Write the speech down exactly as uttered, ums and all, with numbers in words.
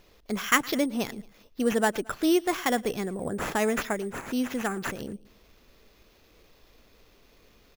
and hatchet in hand, he was about to cleave the head of the animal when Cyrus Harding seized his arm, saying,